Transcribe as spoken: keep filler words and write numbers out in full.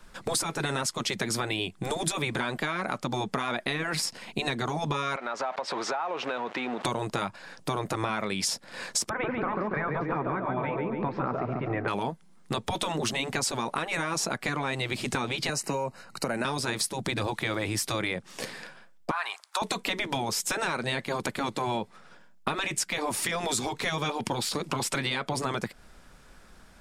Musel teda naskočiť tzv. Núdzový brankár a to bol práve Ayres, inak rollbar na zápasoch záložného tímu Toronto, Toronto Marlies. Z prvých troch striel dostal dva góly, to sa asi chytiť nedalo. No potom už neinkasoval ani raz a Caroline vychytal víťazstvo, ktoré naozaj vstúpi do hokejovej histórie. Páni, toto keby bol scenár nejakého takého toho amerického filmu z hokejového prostredia, poznáme tak